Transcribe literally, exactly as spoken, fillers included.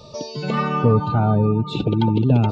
ก็ถ่าย起来